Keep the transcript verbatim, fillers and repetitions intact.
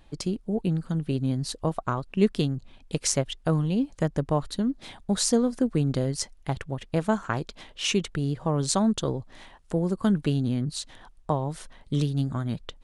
or inconvenience of outlooking, except only that the bottom or sill of the windows, at whatever height, should be horizontal for the convenience of leaning on it.